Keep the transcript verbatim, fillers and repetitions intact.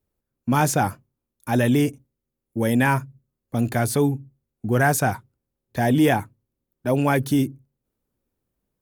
masa, alale, waina, fankasau, gurasa, taliya, ɗan wake.